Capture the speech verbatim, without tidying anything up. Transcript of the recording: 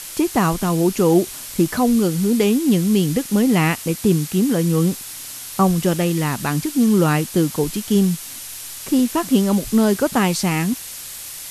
chế tạo tàu vũ trụ thì không ngừng hướng đến những miền đất mới lạ để tìm kiếm lợi nhuận. Ông cho đây là bản chất nhân loại từ cổ chí kim. Khi phát hiện ở một nơi có tài sản,